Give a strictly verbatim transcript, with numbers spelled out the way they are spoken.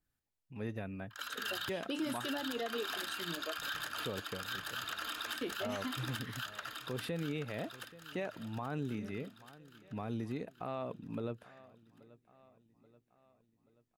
मुझे जानना है ठीक है, क्या लेकिन मा... इसके बाद मेरा भी एक क्वेश्चन होगा। श्योर श्योर ठीक है। क्वेश्चन ये है, क्या मान लीजिए मान लीजिए मतलब